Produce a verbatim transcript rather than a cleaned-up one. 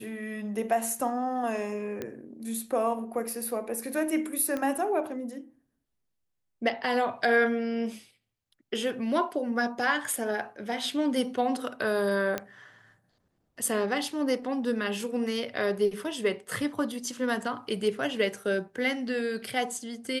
du, des passe-temps, euh, du sport ou quoi que ce soit? Parce que toi, t'es plus ce matin ou après-midi? Ben alors, euh, je, moi pour ma part, ça va vachement dépendre. Euh, ça va vachement dépendre de ma journée. Euh, des fois, je vais être très productif le matin et des fois, je vais être euh, pleine de créativité